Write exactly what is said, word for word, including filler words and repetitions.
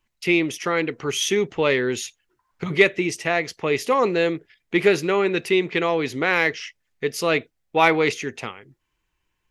teams trying to pursue players who get these tags placed on them, because knowing the team can always match, it's like, why waste your time?